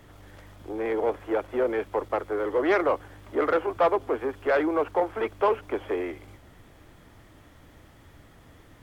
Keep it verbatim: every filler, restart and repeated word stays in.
negociaciones por parte del gobierno. Y el resultado, pues, es que hay unos conflictos que se